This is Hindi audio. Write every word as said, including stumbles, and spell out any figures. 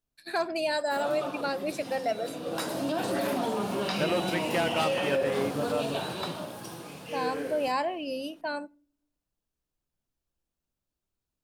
अब नहीं याद आ रहा, मेरे दिमाग में शक्ल है बस। चलो उसमें क्या काम किया था यही बता दो। काम तो यार यही काम।